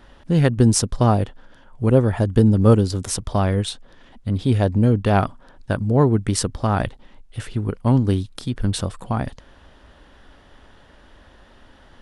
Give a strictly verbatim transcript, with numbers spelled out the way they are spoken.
They had been supplied, whatever had been the motives of the suppliers, and he had no doubt that more would be supplied if he would only keep himself quiet.